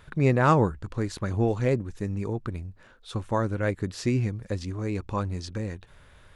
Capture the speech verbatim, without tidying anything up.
It took me an hour to place my whole head within the opening, so far that I could see him as he lay upon his bed.